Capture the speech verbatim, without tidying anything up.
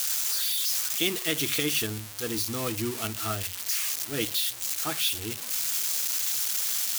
In education, there is no you and I. Wait, actually,